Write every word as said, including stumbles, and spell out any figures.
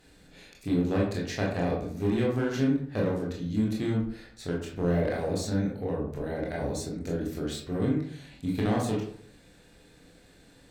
If you would like to check out the video version, head over to YouTube, search Brad Allison or Brad Allison thirty-first Brewing. You can also